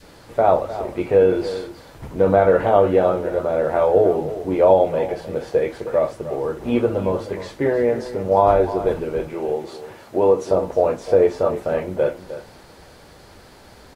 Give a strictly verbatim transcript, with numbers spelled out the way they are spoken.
fallacy, because no matter how young or no matter how old, we all make mistakes across the board. Even the most experienced and wise of individuals will at some point say something that